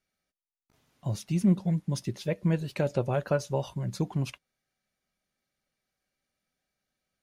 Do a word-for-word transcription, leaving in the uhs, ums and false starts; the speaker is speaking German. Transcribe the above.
Aus diesem Grund muss die Zweckmäßigkeit der Wahlkreiswochen in Zukunft